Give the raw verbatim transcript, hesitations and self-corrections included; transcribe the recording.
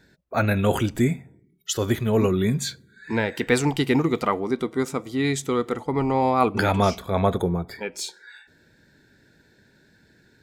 ανενόχλητη, στο δείχνει όλο ο Lynch. Ναι, και παίζουν και καινούργιο τραγούδι, το οποίο θα βγει στο επερχόμενο άλμπουμ. Γαμάτο, γαμάτο κομμάτι. Έτσι.